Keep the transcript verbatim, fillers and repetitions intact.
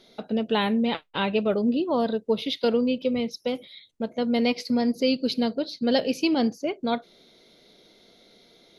अपने प्लान में आगे बढ़ूंगी और कोशिश करूंगी कि मैं इस पे, मतलब मैं नेक्स्ट मंथ से ही कुछ ना कुछ, मतलब इसी मंथ से, नॉट